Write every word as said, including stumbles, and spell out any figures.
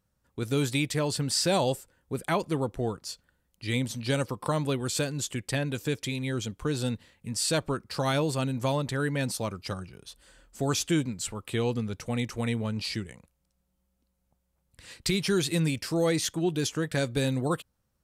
With those details himself, without the reports, James and Jennifer Crumbley were sentenced to ten to fifteen years in prison in separate trials on involuntary manslaughter charges. Four students were killed in the twenty twenty-one shooting. Teachers in the Troy School District have been working